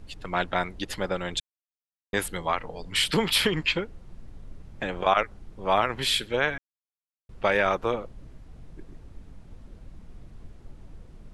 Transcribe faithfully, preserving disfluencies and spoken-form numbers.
İhtimal ben gitmeden önce ez mi var olmuştum çünkü. Yani var varmış ve bayağı da